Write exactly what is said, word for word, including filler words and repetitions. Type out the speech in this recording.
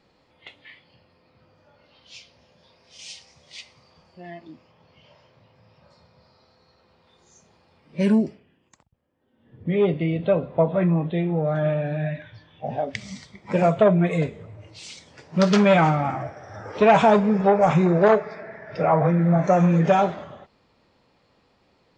Heru. Me di tau papa no te o tera tau me e. No te mea tera hagu po wahi o tera wahi mata mi tau.